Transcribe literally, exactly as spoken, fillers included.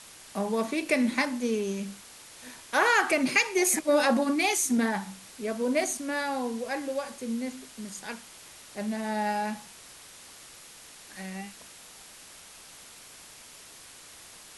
هو في كان حد. اه كان حد اسمه ابو نسمة، يا ابو نسمة، وقال له وقت النس مش عارف انا. آه